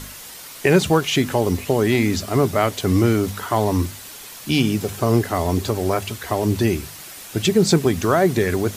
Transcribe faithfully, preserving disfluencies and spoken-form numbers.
In this worksheet called Employees, I'm about to move column E, the phone column, to the left of column D. But you can simply drag data with